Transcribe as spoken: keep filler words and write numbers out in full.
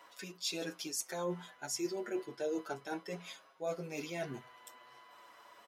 Fischer-Dieskau ha sido un reputado cantante wagneriano.